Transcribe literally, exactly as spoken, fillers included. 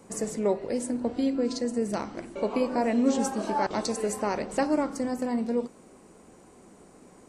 Acest locul. Ei sunt copiii cu exces de zahăr, copiii care nu justifică această stare. Zahărul acționează la nivelul